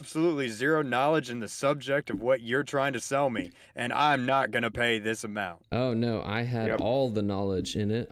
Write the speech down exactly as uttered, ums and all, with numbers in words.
absolutely zero knowledge in the subject of what you're trying to sell me, and I'm not going to pay this amount. Oh, no, I had yep. all the knowledge in it.